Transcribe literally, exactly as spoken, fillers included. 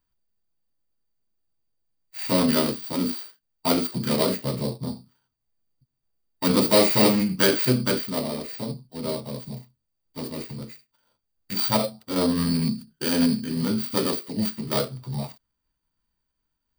Schon, ja, das ist alles, alles gut erreichbar dort, ne? Und das war schon Bachelor, Bachelor war das schon? Oder war das noch? Das war schon Bachelor. Ich habe ähm, in, in Münster das berufsbegleitend gemacht.